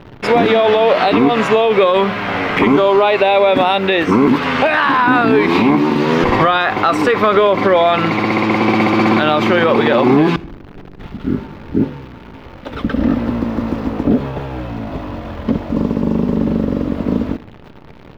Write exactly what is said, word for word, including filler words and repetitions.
Where your lo anyone's logo can go right there where my hand is. Right, I'll stick my GoPro on and I'll show you what we get up to.